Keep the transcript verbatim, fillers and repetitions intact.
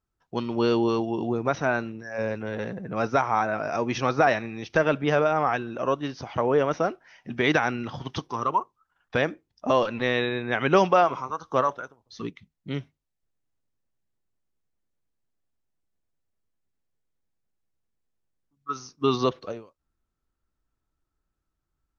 ون- و- و- ومثلا آه، ن- نوزعها على، او مش نوزعها يعني، نشتغل بيها بقى مع الاراضي الصحراويه مثلا البعيده عن خطوط الكهرباء. فاهم؟ اه، ن- نعمل لهم بقى محطات الكهرباء بتاعتهم الخاصه بيك. مم. بز- بالظبط، ايوه.